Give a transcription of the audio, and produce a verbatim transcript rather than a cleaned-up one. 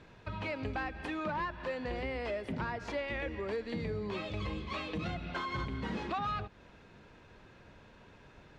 Getting back to happiness I shared with you.